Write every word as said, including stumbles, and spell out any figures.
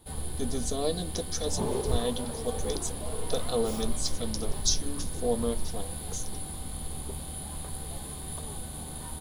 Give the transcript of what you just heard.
The design of the present flag incorporates the elements from the two former flags.